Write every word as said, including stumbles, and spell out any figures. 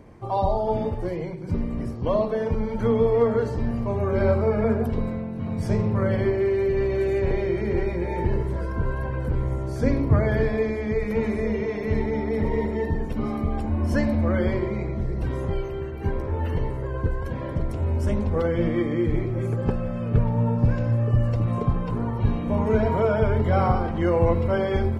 All things, his love endures forever. Sing praise, sing praise, sing praise, sing praise. Forever, God, your faith.